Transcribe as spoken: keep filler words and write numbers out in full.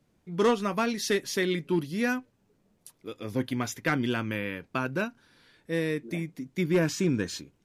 μπρος να βάλει σε, σε λειτουργία, δοκιμαστικά μιλάμε πάντα, ε, ναι. τη, τη, τη διασύνδεση.